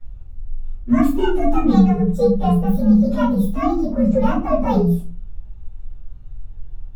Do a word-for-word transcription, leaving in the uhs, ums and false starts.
Mostra totalment objectes de significat històric i cultural pel país.